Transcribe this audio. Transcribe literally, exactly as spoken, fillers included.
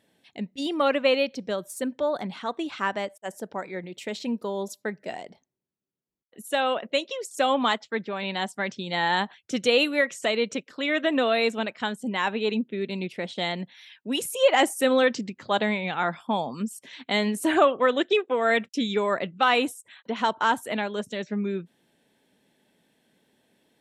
and be motivated to build simple and healthy habits that support your nutrition goals for good. So thank you so much for joining us, Martina. Today, we're excited to clear the noise when it comes to navigating food and nutrition. We see it as similar to decluttering our homes. And so we're looking forward to your advice to help us and our listeners remove